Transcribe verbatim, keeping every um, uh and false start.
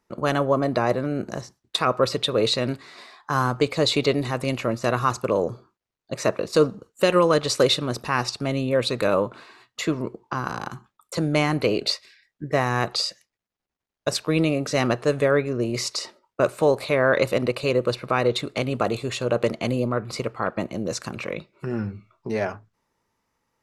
when a woman died in a childbirth situation uh, because she didn't have the insurance that a hospital accepted. So federal legislation was passed many years ago to uh, to mandate that a screening exam at the very least, but full care, if indicated, was provided to anybody who showed up in any emergency department in this country. Mm, yeah.